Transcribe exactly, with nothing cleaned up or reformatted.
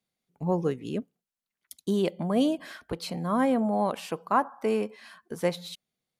голові, і ми починаємо шукати, за